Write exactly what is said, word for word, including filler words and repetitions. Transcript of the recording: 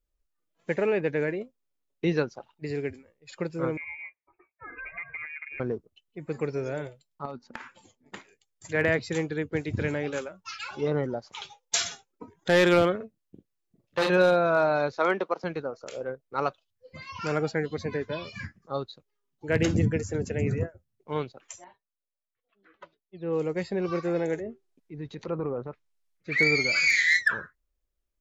Petrol ಇದೆ ಗಾಡಿ? Diesel sir. Diesel ಗಾಡಿನ ಎಷ್ಟು ಕೊಡ್ತದೆ? ಇಪ್ಪತ್ತು ಕೊಡ್ತದ? ಹೌದು ಸರ್. ಗಾಡಿ ಆಕ್ಸಿಡೆಂಟ್ ರಿಪೇಂಟ್ ಈ ತರ ಏನಾಗಿಲ್ಲ? ಏನೂ ಇಲ್ಲ ಸರ್. ಟೈರ್ಗಳು ಟೈರ್ ಸೆವೆಂಟಿ ಪರ್ಸೆಂಟ್ ಇದಾವೆ ಸರ್. ನಾಲ್ಕು ನಾಲ್ಕು ಸೆವೆಂಟಿ ಪರ್ಸೆಂಟ್ ಆಯ್ತಾ? ಹೌದು ಸರ್. ಗಾಡಿ ಇಂಜಿನ್ ಕಂಡೀಷನ್ ಚೆನ್ನಾಗಿದೆಯಾ? ಹ್ಞೂ ಸರ್. ಇದು ಲೊಕೇಶನ್ ಎಲ್ಲಿ ಬರ್ತದೆ ಗಾಡಿ? ಇದು ಚಿತ್ರದುರ್ಗ ಸರ್. ಚಿತ್ರದುರ್ಗ.